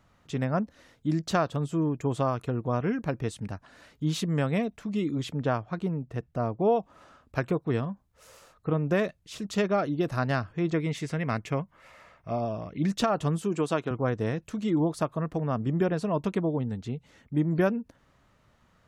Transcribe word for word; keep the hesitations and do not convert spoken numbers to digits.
진행한 일 차 전수조사 결과를 발표했습니다. 이십 명의 투기 의심자 확인됐다고 밝혔고요. 그런데 실체가 이게 다냐 회의적인 시선이 많죠. 어, 일 차 전수조사 결과에 대해 투기 의혹 사건을 폭로한 민변에서는 어떻게 보고 있는지 민변